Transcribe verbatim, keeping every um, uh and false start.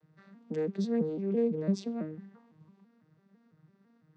Джой, позвони Юлия Игнатьева.